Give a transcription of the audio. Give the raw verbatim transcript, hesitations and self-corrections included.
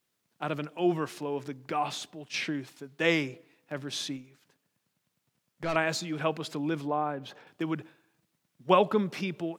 out of an overflow of the gospel truth that they have received. God, I ask that you would help us to live lives that would welcome people